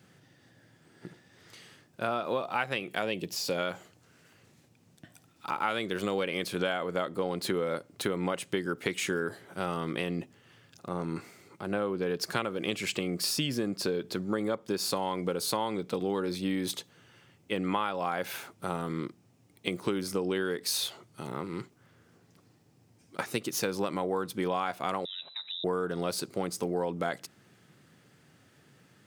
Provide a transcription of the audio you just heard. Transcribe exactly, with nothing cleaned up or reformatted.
Uh, well, I think I think it's uh, I think there's no way to answer that without going to a to a much bigger picture. Um, and um, I know that it's kind of an interesting season to to bring up this song, but a song that the Lord has used in my life um, includes the lyrics. Um, I think it says, "Let my words be life. I don't want a word unless it points the world back to."